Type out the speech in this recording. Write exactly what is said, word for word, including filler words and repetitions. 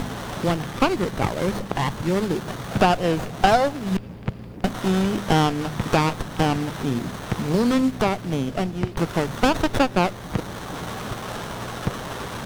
one hundred dollars off your Lumen. That is L U E M dot M E. Lumen dot me. And use the code SAMHSA checkout